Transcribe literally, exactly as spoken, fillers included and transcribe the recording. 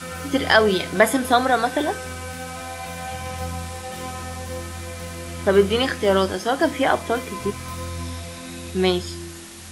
كتير قوي يعني. باسم سمرة مثلا. طب اديني اختيارات، اصل هو كان فيه ابطال كتير. ماشي